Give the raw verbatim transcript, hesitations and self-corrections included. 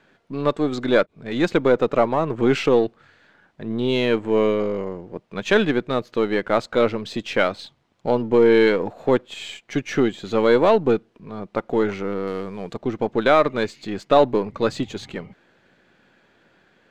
на твой взгляд, если бы этот роман вышел не в вот, начале девятнадцатого века, а, скажем, сейчас, он бы хоть чуть-чуть завоевал бы такой же, ну, такую же популярность и стал бы он классическим?